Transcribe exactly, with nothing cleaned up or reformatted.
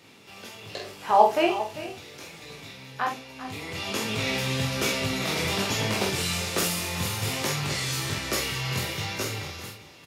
healthy, healthy. And, and